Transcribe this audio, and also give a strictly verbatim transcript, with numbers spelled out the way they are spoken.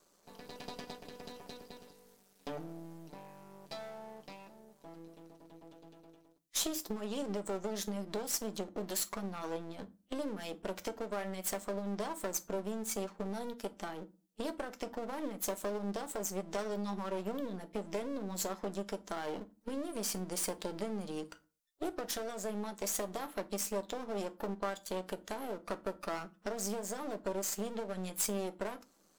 Шість моїх дивовижних досвідів удосконалення. Лімей, практикувальниця фалундафа з провінції Хунань, Китай. Я практикувальниця фалундафа з віддаленого району на південному заході Китаю. Мені вісімдесят один рік. Я почала займатися дафа після того, як Компартія Китаю, ка пе ка, розв'язала переслідування цієї практики